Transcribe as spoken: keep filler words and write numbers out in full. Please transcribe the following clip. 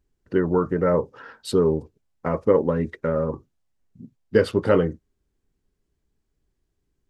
they're working out. So I felt like uh, that's what kind of